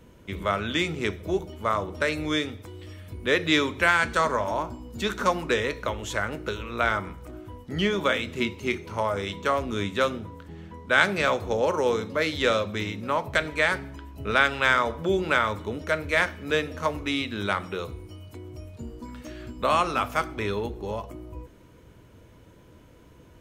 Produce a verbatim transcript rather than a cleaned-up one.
và Liên Hiệp Quốc vào Tây Nguyên để điều tra cho rõ, chứ không để Cộng sản tự làm. Như vậy thì thiệt thòi cho người dân. Đã nghèo khổ rồi bây giờ bị nó canh gác, làng nào buôn nào cũng canh gác nên không đi làm được. Đó là phát biểu của